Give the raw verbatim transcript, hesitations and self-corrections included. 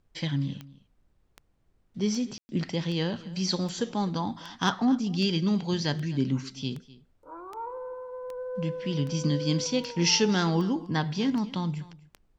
fermiers. Des études ultérieures viseront cependant à endiguer les nombreux abus des louvetiers. Depuis le dix-neuvième siècle, le chemin au loup n'a bien entendu